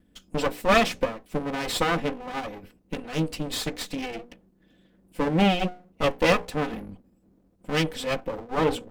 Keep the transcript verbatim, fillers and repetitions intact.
was a flashback from when I saw him live in nineteen sixty-eight. For me, at that time, Frank Zappa was